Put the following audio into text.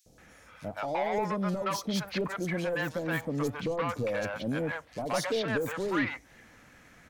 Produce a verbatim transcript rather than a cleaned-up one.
Now, all of the notes and scriptures and everything from this broadcast, and this, like I said, they're free.